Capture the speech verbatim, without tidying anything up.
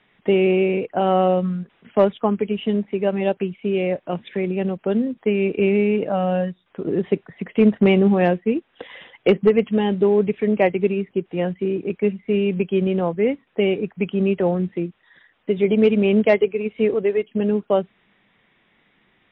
ਤੇ first competition ਸੀਗਾ ਮੇਰਾ ਪੀ ਸੀ ਏ ਆਸਟ੍ਰੇਲੀਅਨ ਓਪਨ, ਤੇ ਇਹ ਸਿਕਸਟੀਨਥ ਮਈ ਨੂੰ ਹੋਇਆ ਸੀ। ਇਸ ਦੇ ਵਿੱਚ ਮੈਂ ਦੋ ਡਿਫਰੈਂਟ ਕੈਟੇਗਰੀਜ਼ ਕੀਤੀਆਂ ਸੀ, ਇੱਕ ਸੀ ਬਿਕੀਨੀ ਨੋਵਿਸ ਤੇ ਇੱਕ ਬਿਕੀਨੀ ਟੋਨ ਸੀ। ਤੇ ਜਿਹੜੀ ਮੇਰੀ ਮੇਨ ਕੈਟੇਗਰੀ ਸੀ ਉਹਦੇ ਵਿੱਚ ਮੈਨੂੰ ਫਸਟ